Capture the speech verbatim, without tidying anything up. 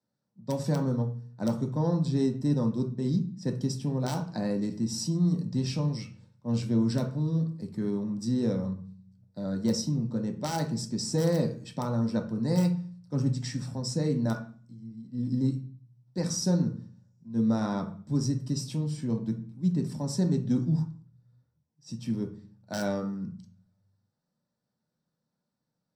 d'enfermement. Alors que quand j'ai été dans d'autres pays, cette question-là, elle était signe d'échange. Quand je vais au Japon et qu'on me dit euh, euh, « Yacine, on ne connaît pas, qu'est-ce que c'est ?» Je parle un japonais. Quand je lui dis que je suis français, il n'a, il, les, personne ne m'a posé de questions sur de, « Oui, tu es français, mais de où ?» si tu veux. Euh,